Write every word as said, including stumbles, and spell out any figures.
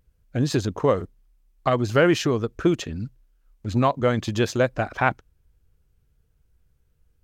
and this is a quote, "I was very sure that Putin was not going to just let that happen.